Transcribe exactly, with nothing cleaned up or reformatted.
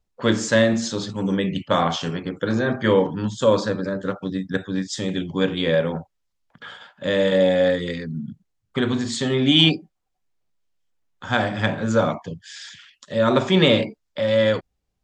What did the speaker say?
quel senso, secondo me, di pace, perché per esempio, non so se hai presente la posi- le posizioni del guerriero. Eh, quelle posizioni lì, eh, eh, esatto. Eh, alla fine è